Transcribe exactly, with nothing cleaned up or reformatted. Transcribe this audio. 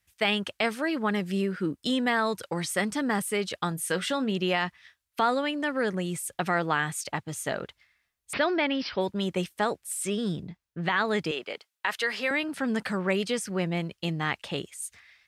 thank every one of you who emailed or sent a message on social media following the release of our last episode. So many told me they felt seen, validated, after hearing from the courageous women in that case.